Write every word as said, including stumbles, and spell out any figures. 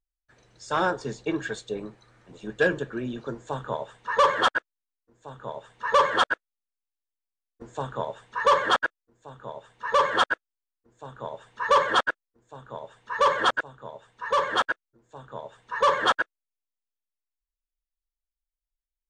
Science is interesting, and if you don't agree, you can fuck off. Fuck off. Fuck off. Fuck off. Fuck off. Fuck off. Fuck off. Fuck off.